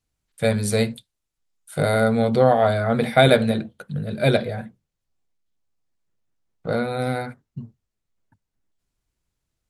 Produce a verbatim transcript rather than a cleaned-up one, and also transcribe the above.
فاهم ازاي؟ فموضوع عامل حالة من ال- من القلق يعني. ف